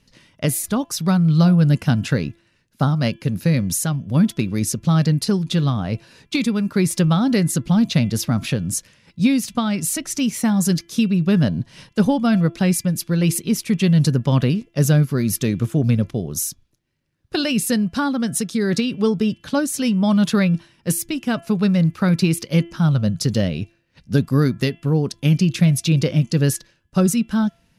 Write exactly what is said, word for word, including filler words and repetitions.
As stocks run low in the country, Pharmac confirms some won't be resupplied until July due to increased demand and supply chain disruptions. Used by sixty thousand Kiwi women, the hormone replacements release estrogen into the body, as ovaries do before menopause. Police and Parliament security will be closely monitoring a Speak Up for Women protest at Parliament today. The group that brought anti-transgender activist Posie Parker